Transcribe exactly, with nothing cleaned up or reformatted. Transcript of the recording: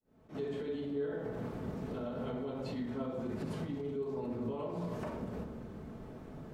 Get ready here. Uh, I want to have the three windows on the bottom.